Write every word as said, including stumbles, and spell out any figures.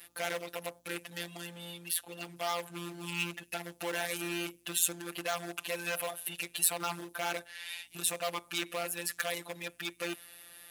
O cara botava preto, minha mãe me, me esculambava, tu tava por aí, tu sumiu aqui da rua, porque às vezes ela fica aqui só na rua, cara. Eu soltava pipa, às vezes caía com a minha pipa e